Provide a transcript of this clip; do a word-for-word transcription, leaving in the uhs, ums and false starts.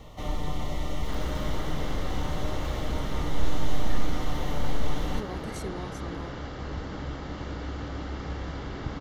私もその